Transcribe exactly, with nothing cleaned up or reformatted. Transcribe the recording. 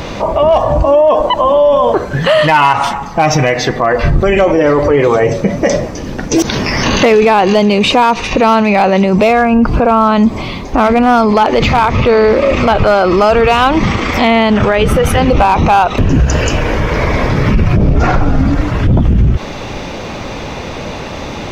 Oh, oh, oh. Nah, that's an extra part. Put it over there, we'll put it away. Okay, we got the new shaft put on, we got the new bearing put on. Now we're gonna let the tractor, let the loader down and raise this end back up.